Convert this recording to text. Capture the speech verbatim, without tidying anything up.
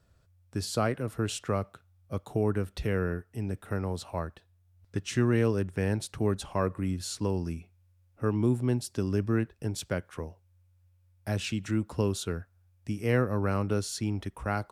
The sight of her struck a chord of terror in the colonel's heart. The Turail advanced towards Hargreaves slowly, her movements deliberate and spectral. As she drew closer, the air around us seemed to crack